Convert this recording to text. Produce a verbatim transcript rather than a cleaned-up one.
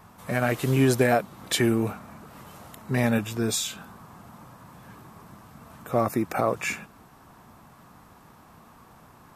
and I can use that to manage this coffee pouch.